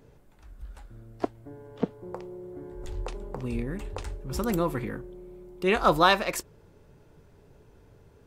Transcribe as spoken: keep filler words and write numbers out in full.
Weird. There was something over here. Data of live exp